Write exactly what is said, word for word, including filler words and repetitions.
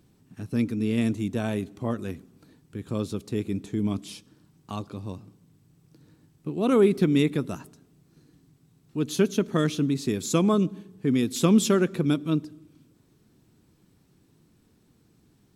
I think in the end he died partly because of taking too much alcohol. But what are we to make of that? Would such a person be saved? Someone who made some sort of commitment,